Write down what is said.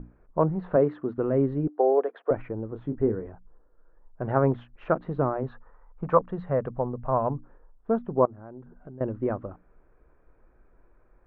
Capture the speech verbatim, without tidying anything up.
On his face was the lazy, bored expression of a superior, and having shut his eyes, he dropped his head upon the palm, first of one hand and then of the other.